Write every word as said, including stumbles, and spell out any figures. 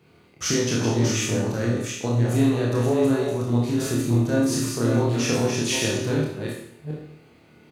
Przyjęcie Komunii Świętej, odmówienie dowolnej modlitwy i intencji, w której modli się Ojciec Święty,